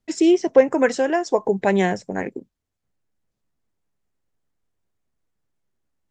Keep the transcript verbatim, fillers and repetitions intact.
Sí, se pueden comer solas o acompañadas con algo.